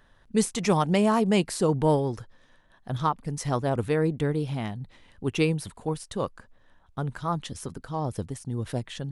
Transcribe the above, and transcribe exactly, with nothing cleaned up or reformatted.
"Mister John, may I make so bold?" And Hopkins held out a very dirty hand, which Ames of course took, unconscious of the cause of this new affection.